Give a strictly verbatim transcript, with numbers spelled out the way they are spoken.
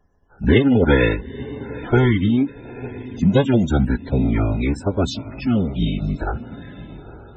내일 모레 토요일이 김대중 전 대통령의 사과식 주기입니다.